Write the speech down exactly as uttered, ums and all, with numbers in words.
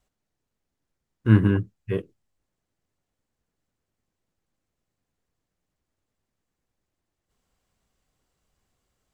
Mhm, sì.